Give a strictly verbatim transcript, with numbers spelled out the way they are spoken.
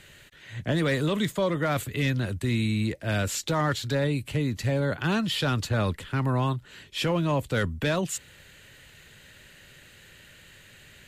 Anyway, a lovely photograph in the uh, Star today. Katie Taylor and Chantel Cameron showing off their belts.